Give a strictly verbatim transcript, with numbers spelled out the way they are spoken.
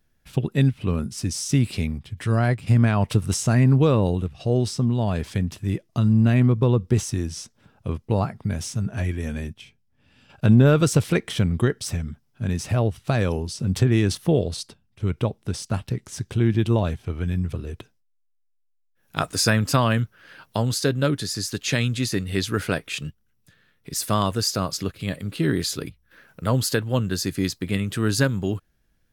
Full influence is seeking to drag him out of the sane world of wholesome life into the unnameable abysses of blackness and alienage. A nervous affliction grips him, and his health fails until he is forced to adopt the static, secluded life of an invalid. At the same time, Olmsted notices the changes in his reflection. His father starts looking at him curiously, and Olmsted wonders if he is beginning to resemble